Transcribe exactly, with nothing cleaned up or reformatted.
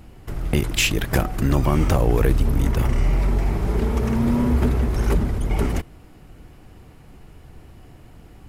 e circa novanta ore di guida.